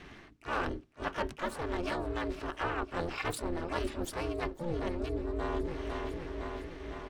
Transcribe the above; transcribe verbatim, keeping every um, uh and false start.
قال: لقد قسم يوما فأعطى الحسن والحسين كلا منهما